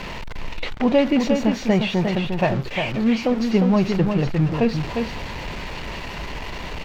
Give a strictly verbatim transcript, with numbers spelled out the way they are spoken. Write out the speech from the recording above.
Although this assassination attempt failed, it resulted in White developing post